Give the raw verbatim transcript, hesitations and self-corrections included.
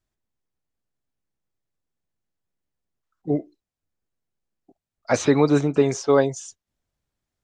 O As segundas intenções.